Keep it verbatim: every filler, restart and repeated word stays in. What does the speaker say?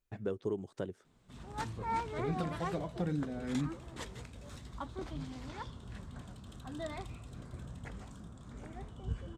بطرق مختلفة. طب انت بتفضل اكتر ال ابسط الجزيرة عندنا